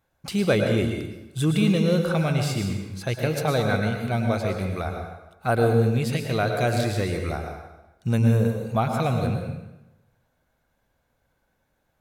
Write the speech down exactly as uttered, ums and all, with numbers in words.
थि बायदियै, जुदि नोङो खामानिसिम साइकेल सालायनानै रां बासायदोंब्ला आरो नोंनि साइकेला गाज्रि जायोब्ला, नोङो मा खालामगोन?